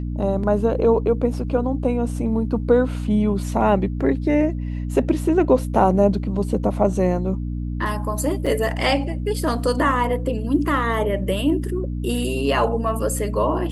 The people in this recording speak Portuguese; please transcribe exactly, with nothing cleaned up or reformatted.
É, mas eu, eu penso que eu não tenho assim muito perfil, sabe? Porque você precisa gostar, né, do que você tá fazendo. Ah, com certeza. É que a questão, toda área tem muita área dentro e alguma você gosta.